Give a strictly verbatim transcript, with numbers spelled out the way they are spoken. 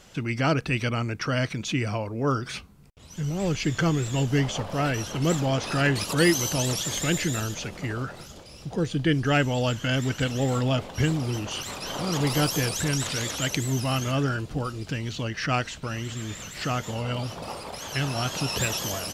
So we got to take it on the track and see how it works. And while it should come as no big surprise, the Mud Boss drives great with all the suspension arms secure. Of course, it didn't drive all that bad with that lower left pin loose. Now that we got that pin fixed, I can move on to other important things like shock springs and shock oil and lots of test laps.